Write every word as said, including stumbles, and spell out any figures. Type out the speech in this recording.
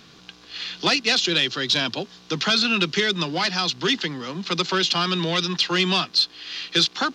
Late yesterday, for example, the president appeared in the White House briefing room for the first time in more than three months. His purpose